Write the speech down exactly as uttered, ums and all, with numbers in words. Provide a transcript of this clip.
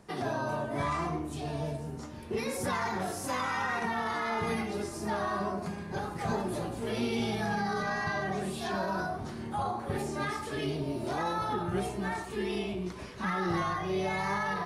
Love and tears, inside the sand, winter snow, the cones of freedom I will show. Oh, Christmas tree, oh, Christmas tree, how lovely I am.